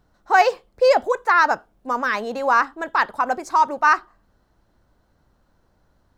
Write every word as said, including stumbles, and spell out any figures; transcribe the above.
เฮ้ยพี่อย่าพูดจาแบบหมาๆอย่างนี้ดิวะมันปัดความรับผิดชอบรู้ปะ